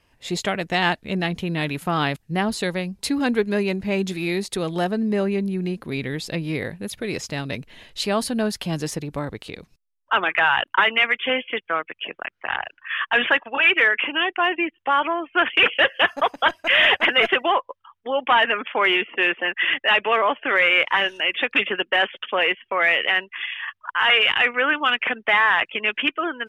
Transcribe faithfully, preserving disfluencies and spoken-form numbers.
She started that in nineteen ninety-five, now serving two hundred million page views to eleven million unique readers a year. That's pretty astounding. She also knows Kansas City barbecue. Oh, my God. I never tasted barbecue like that. I was like, waiter, can I buy these bottles? And they said, well, we'll buy them for you, Susan. And I bought all three, and they took me to the best place for it. And I, I really want to come back. You know, people in the